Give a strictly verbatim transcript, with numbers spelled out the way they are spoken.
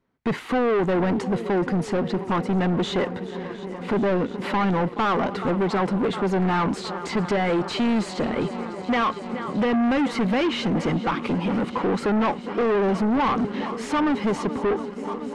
before they went to the full Conservative Party membership for the final ballot, the result of which was announced today, Tuesday. Now, their motivations in backing him, of course, are not all as one. Some of his support